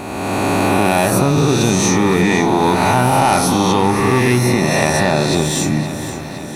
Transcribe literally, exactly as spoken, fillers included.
三个镇区为美国堪萨斯州科菲县辖下的镇区。